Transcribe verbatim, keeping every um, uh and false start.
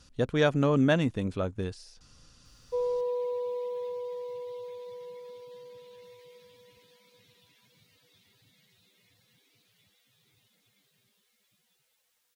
Yet we have known many things like this.